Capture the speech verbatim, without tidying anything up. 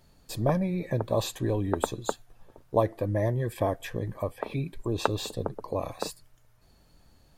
It has many industrial uses, like the manufacturing of heat-resistant glass.